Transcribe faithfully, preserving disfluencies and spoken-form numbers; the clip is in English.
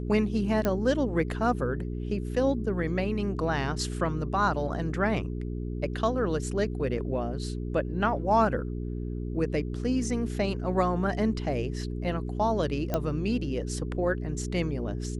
When he had a little recovered, he filled the remaining glass from the bottle and drank. A colorless liquid it was, but not water, with a pleasing faint aroma and taste, and a quality of immediate support and stimulus.